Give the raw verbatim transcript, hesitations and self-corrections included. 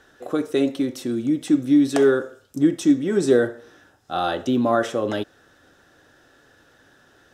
Quick thank you to YouTube user, YouTube user uh, D Marshall.